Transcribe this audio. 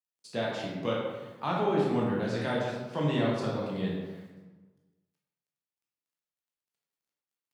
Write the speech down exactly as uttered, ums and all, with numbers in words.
statue. But I've always wondered, as a guy just from the outside looking in,